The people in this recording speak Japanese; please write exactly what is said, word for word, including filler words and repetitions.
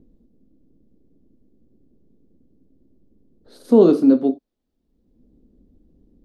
そうですね。僕